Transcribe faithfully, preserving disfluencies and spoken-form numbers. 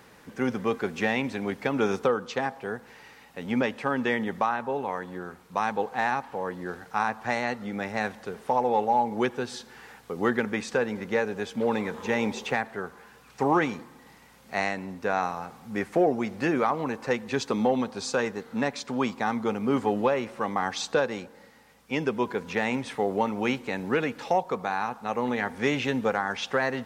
through the book of James, and we've come to the third chapter. And you may turn there in your Bible or your Bible app or your iPad. You may have to follow along with us. But we're going to be studying together this morning of James chapter three. And uh, before we do, I want to take just a moment to say that next week I'm going to move away from our study in the book of James for one week and really talk about not only our vision but our strategy